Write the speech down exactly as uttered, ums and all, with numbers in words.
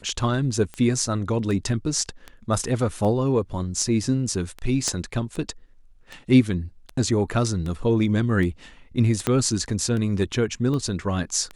Such times of fierce ungodly tempest must ever follow upon seasons of peace and comfort, even as your cousin of holy memory, in his verses concerning the church militant, writes,